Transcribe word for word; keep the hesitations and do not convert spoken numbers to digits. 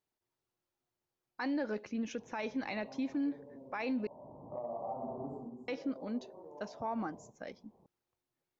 Andere klinische Zeichen einer tiefen Beinbildung und das Hormans-Zeichen.